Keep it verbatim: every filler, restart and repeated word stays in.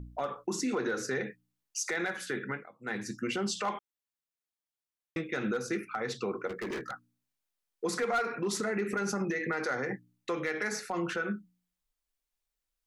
और उसी वजह से स्कैनफ स्टेटमेंट अपना एग्जीक्यूशन स्टॉप के अंदर सिर्फ हाई स्टोर करके देता है। उसके बाद दूसरा डिफरेंस हम देखना चाहे तो गेटएस फंक्शन